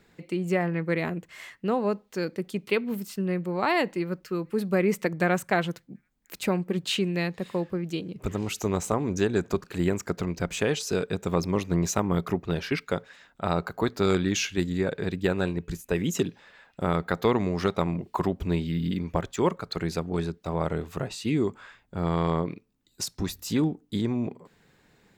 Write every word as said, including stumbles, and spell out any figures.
Это идеальный вариант. Но вот э, такие требовательные бывают, и вот э, пусть Борис тогда расскажет, в чем причина такого поведения. Потому что на самом деле тот клиент, с которым ты общаешься, это, возможно, не самая крупная шишка, а какой-то лишь реги- региональный представитель, а, которому уже там крупный импортер, который завозит товары в Россию, а, спустил им